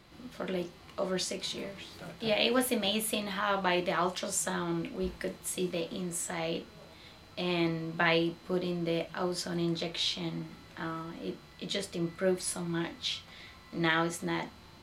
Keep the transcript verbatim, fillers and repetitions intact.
for like over six years. Okay. Yeah, it was amazing how by the ultrasound we could see the inside, and by putting the ozone injection, uh, it, it just improved so much. Now it's not